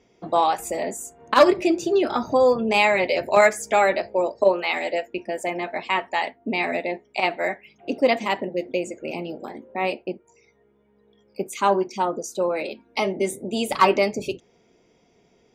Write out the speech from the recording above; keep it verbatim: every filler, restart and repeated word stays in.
bosses. I would continue a whole narrative or start a whole, whole narrative because I never had that narrative ever. It could have happened with basically anyone, right? It, it's how we tell the story. And this, these identifications